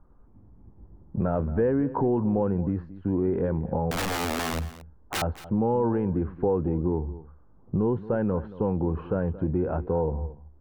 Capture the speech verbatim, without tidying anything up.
Na very cold morning this two a m on as small rain dey fall dey go, no sign of sun go shine today at all.